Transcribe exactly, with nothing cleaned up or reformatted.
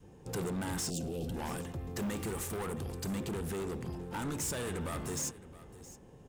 to the masses worldwide, to make it affordable, to make it available. I'm excited about this.